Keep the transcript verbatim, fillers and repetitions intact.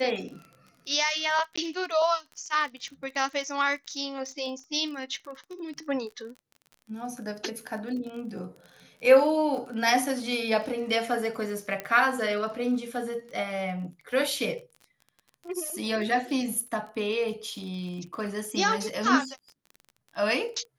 Sei. E aí ela pendurou, sabe? Tipo, porque ela fez um arquinho assim em cima, tipo, ficou muito bonito. Nossa, deve ter ficado lindo. Eu, nessa de aprender a fazer coisas para casa, eu aprendi a fazer é, crochê. Uhum. E eu já fiz tapete, coisa assim, e mas eu não... Oi?